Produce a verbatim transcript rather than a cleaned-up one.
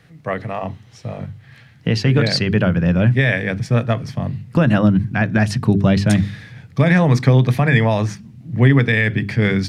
broken arm. So yeah, so you got yeah. to see a bit over there though. Yeah, yeah, so that, that was fun. Glen Helen, that, that's a cool place, eh? Glen Helen was cool. The funny thing was, we were there because